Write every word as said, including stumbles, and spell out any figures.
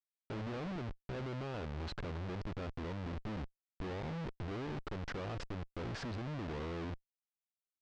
A young and clever man was coming into that London booth, drawn with all contrasting faces in the world.